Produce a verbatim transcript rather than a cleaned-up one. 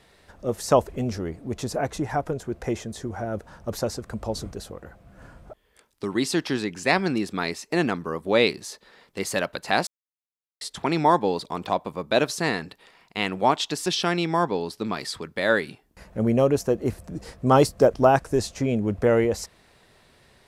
of self-injury, which is actually happens with patients who have obsessive compulsive disorder. The researchers examined these mice in a number of ways. They set up a test, placed twenty marbles on top of a bed of sand, and watched as the shiny marbles the mice would bury. And we noticed that if mice that lack this gene would bury a